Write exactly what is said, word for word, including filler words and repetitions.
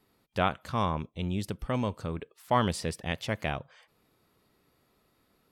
dot com and use the promo code pharmacist at checkout.